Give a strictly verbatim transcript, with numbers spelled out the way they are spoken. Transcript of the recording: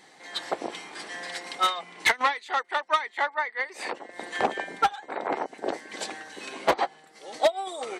Uh, turn right, sharp, sharp right, sharp right, Grace. Oh!